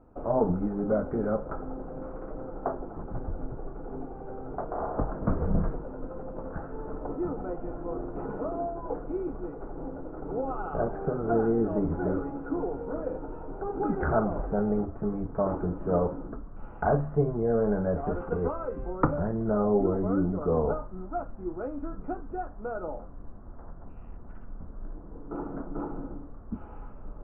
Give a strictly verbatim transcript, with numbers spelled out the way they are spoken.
I'll usually back it up. You make it look so easy. Wow. That's because it is easy. Really cool bridge. Be condescending to me, talking so. I've seen your internet history. I know where you go. Rescue Ranger Cadet Medal.